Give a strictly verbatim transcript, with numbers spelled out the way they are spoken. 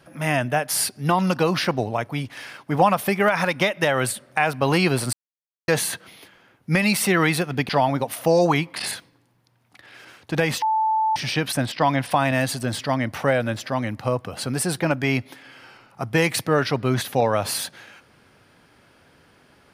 man, that's non-negotiable. Like we we want to figure out how to get there as, as believers. And this mini-series at the Big Strong, we got four weeks. Today's relationships, then strong in finances, then strong in prayer, and then strong in purpose. And this is going to be a big spiritual boost for us.